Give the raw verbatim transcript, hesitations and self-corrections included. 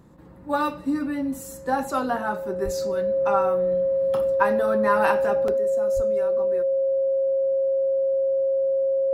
Well, humans, that's all I have for this one. Um, I know now after I put this out, some of y'all gonna be